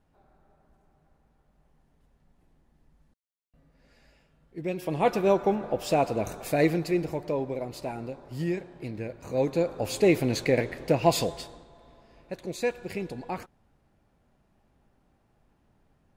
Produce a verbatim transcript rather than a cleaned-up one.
U bent van harte welkom op zaterdag vijfentwintig oktober aanstaande hier in de Grote of Stefanuskerk te Hasselt. Het concert begint om acht uur.